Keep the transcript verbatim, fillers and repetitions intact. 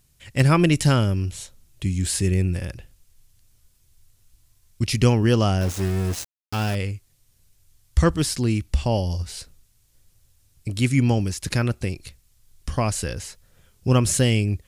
And how many times do you sit in that? What you don't realize is I purposely pause and give you moments to kind of think, process what I'm saying